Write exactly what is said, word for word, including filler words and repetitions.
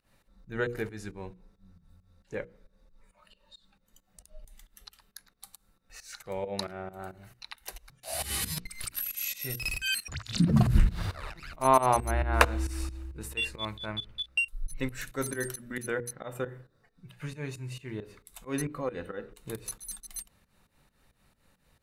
directly visible. Yeah. Let's go, man. Shit. Oh my ass. This takes a long time. I think we should go direct to breather after. The breather isn't here yet. Oh, we didn't call yet, right? Yes.